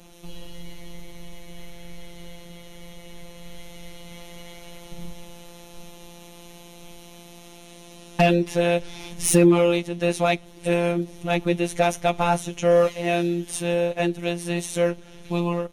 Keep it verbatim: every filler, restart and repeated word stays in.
And uh, similarly to this, like uh, like we discussed, capacitor and uh, and resistor, we will